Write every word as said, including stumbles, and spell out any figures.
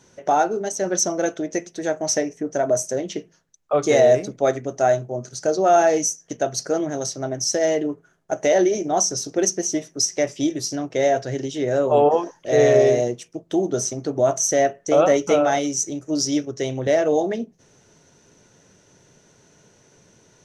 pago, mas tem a versão gratuita que tu já consegue filtrar bastante, Ok. que é, tu pode botar encontros casuais, que tá buscando um relacionamento sério, até ali, nossa, super específico, se quer filho, se não quer, a tua religião, Ok. é, tipo, tudo, assim, tu bota, se é, tem, daí tem Aham. mais inclusivo, tem mulher, homem,